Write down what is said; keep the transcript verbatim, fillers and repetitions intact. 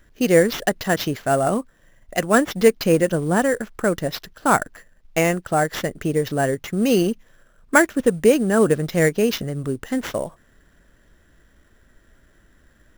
Heaters, a touchy fellow, at once dictated a letter of protest to Clark, and Clark sent Peter's letter to me, marked with a big note of interrogation in blue pencil.